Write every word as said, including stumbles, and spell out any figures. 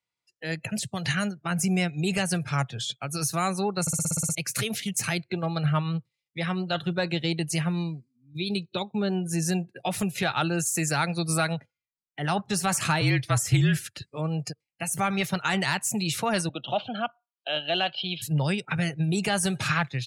Äh, ganz spontan waren sie mir mega sympathisch. Also es war so, dass es extrem viel Zeit genommen haben. Wir haben darüber geredet, sie haben wenig Dogmen, sie sind offen für alles, sie sagen sozusagen, erlaubt es, was heilt, was hilft. Und das war mir von allen Ärzten, die ich vorher so getroffen habe, äh, relativ neu, aber mega sympathisch.